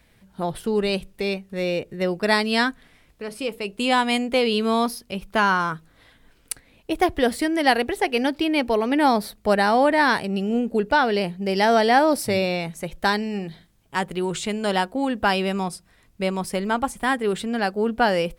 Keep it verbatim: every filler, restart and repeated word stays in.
o sureste de, de Ucrania. Pero sí, efectivamente vimos esta, esta explosión de la represa que no tiene, por lo menos por ahora, ningún culpable. De lado a lado se, se están atribuyendo la culpa y vemos, vemos el mapa, se están atribuyendo la culpa de,